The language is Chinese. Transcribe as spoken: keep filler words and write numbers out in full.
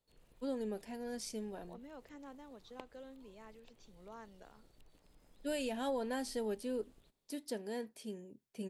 吴总，你有没有看过那新闻？我没有看到，但我知道哥伦比亚就是挺乱的。对，然后我那时我就就整个挺挺